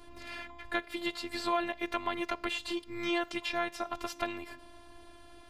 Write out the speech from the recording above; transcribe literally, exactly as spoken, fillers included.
Как видите, визуально эта монета почти не отличается от остальных.